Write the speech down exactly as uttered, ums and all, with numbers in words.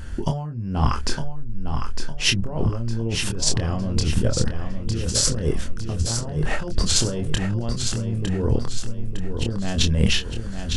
Or not. Or not. She brought one little fist down onto the other. A slave. A vowed helpless slave to one slave in the world. Your imagination.